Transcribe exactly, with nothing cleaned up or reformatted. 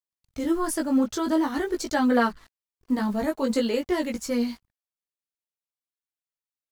திருவாசகம் முற்றோதல் ஆரம்பிச்சிட்டாங்களா? நான் வர கொஞ்சம் லேட் ஆகிடுச்சே.